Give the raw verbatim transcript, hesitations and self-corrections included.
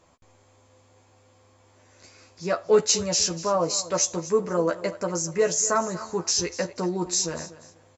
Я очень ошибалась то что выбрала этого сбер самый худший это лучшее